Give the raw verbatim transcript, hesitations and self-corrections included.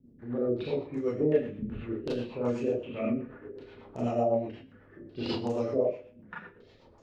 I'm going to talk to you again as we finish our yet done. Um, this is what I got.